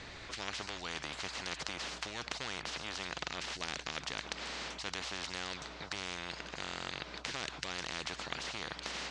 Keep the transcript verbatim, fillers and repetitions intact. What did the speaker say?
reversible way that you can connect these four points using a flat object. So this is now being um, cut by an edge across here.